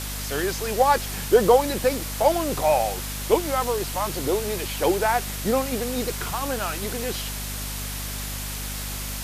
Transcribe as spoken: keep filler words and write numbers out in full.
Seriously, watch. They're going to take phone calls. Don't you have a responsibility to show that? You don't even need to comment on it. You can just